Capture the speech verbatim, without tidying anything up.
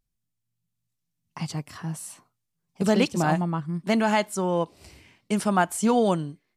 Alter, krass. Jetzt Überleg mal, mal machen. Wenn du halt so Informationen